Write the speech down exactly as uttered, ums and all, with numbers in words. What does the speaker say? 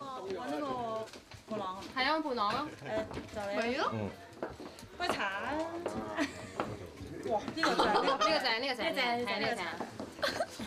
揾呢個伴郎，係啊伴郎，誒就你。咪咯。杯茶。哇！呢個正，呢個正，呢個正，呢個正，係呢個正。